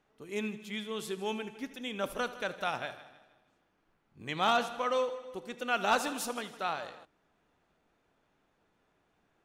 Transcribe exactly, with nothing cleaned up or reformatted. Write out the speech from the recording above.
तो इन चीज़ों से मोमिन कितनी नफरत करता है। नमाज पढ़ो तो कितना लाजिम समझता है।